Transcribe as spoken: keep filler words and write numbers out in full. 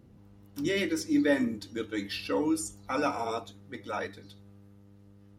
Jedes Event wird durch Shows aller Art begleitet.